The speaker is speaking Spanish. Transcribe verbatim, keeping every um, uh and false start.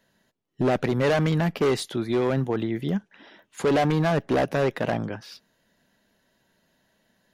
La primera mina que estudió en Bolivia fue la mina de plata de Carangas.